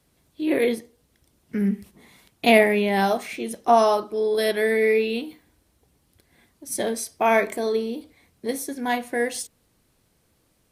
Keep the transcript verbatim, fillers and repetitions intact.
Here is mm, Ariel. She's all glittery, so sparkly. This is my first